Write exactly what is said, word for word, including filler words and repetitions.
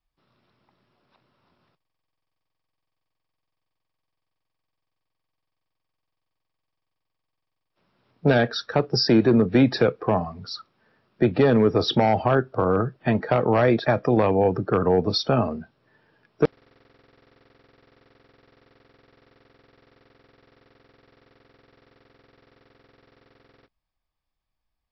Next, cut the seed in the V-tip prongs. Begin with a small heart burr and cut right at the level of the girdle of the stone.